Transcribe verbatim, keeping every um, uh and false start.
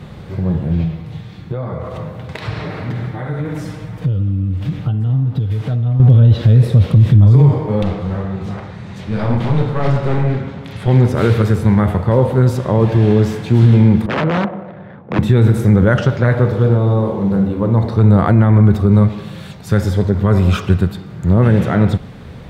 Ja, weiter geht's. Ähm, Annahme, Direktannahmebereich heißt, was kommt genau? So, äh, wir haben vorne quasi dann, vorne ist alles, was jetzt normal Verkauf ist, Autos, Tuning, tralala. Und hier sitzt dann der Werkstattleiter drin und dann die Yvonne noch drin, Annahme mit drin. Das heißt, es wird dann quasi gesplittet. Ne? Wenn jetzt einer